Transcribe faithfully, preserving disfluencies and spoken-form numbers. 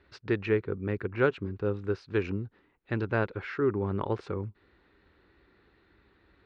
did Jacob make a judgment of this vision, and that a shrewd one also.